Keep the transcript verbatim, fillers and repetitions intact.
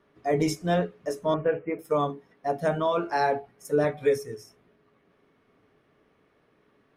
Additional sponsorship from Ethanol at select races.